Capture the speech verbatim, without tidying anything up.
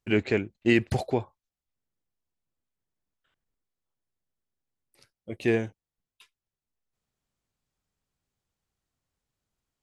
Lequel? Et pourquoi? Ok.